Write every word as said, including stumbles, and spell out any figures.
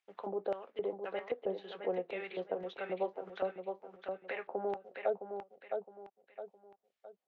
el computador directamente, pues se supone que debería estar buscando computador, pero como, pero como, pero como, pero como,